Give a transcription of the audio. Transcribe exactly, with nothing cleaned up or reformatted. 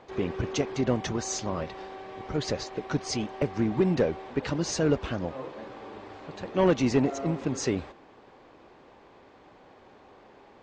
being projected onto a slide, a process that could see every window become a solar panel. The technology is in its infancy.